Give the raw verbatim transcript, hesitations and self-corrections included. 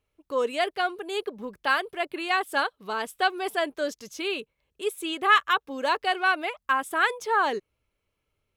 Courier कंपनीक भुगतान प्रक्रियासँ वास्तवमे सन्तुष्ट छी। ई सीधा आ पूरा करबामे आसान छल।